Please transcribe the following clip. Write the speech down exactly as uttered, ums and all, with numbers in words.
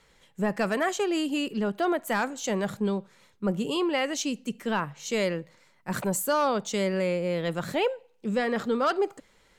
והכוונה שלי היא לאותו מצב שאנחנו מגיעים לאיזושהי תקרה של הכנסות, של רווחים, ואנחנו מאוד מת...